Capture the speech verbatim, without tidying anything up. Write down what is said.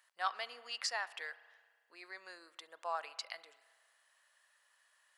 Not many weeks after, we removed in a body to enter.